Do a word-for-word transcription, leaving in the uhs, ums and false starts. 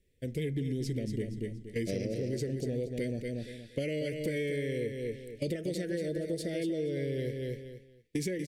Anthony Music también, que hicieron, hicieron como dos temas. Pero este, otra cosa que, otra cosa es lo de, dice,